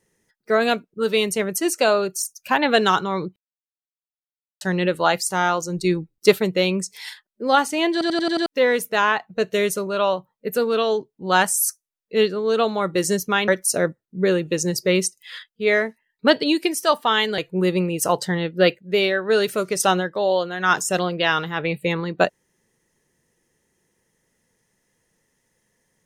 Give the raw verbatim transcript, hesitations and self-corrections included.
growing up living in San Francisco, it's kind of a not normal alternative lifestyles and do different things. In Los Angeles, there's that, but there's a little, it's a little less, it's a little more business minded. Arts are really business based here, but you can still find like living these alternative, like they're really focused on their goal and they're not settling down and having a family, but